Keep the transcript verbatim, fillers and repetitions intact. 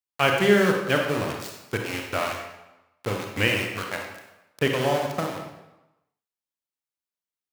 I fear, nevertheless, that he is dying, though it may, perhaps, take a long time.